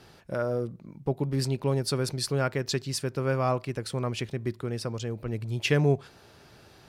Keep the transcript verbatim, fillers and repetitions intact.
Pokud by vzniklo něco ve smyslu nějaké třetí světové války, tak jsou nám všechny bitcoiny samozřejmě úplně k ničemu.